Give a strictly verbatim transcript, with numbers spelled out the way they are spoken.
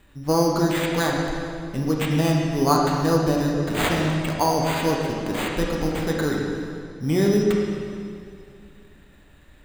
Vulgar scrap, in which men who ought to know better descend to all sorts of despicable trickery, merely